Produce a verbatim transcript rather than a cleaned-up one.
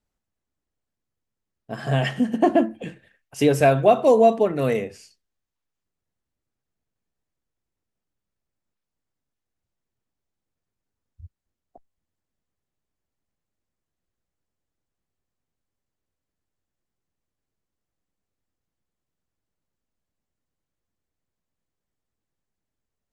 Ajá. Sí, o sea, guapo, guapo no es.